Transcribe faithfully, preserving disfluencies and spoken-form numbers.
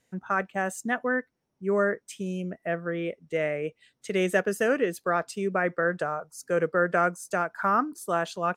Podcast Network, your team every day. Today's episode is brought to you by Bird Dogs. Go to birddogs.com slash locked